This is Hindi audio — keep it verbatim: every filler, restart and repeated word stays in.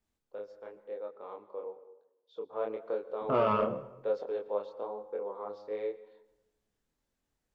दस घंटे का काम करो। सुबह निकलता हूँ, हाँ। दस बजे पहुँचता हूँ, फिर वहाँ से